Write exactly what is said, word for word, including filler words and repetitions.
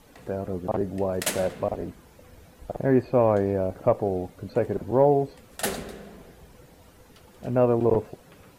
out of the big wide fat body. There you saw a uh, couple consecutive rolls. Another little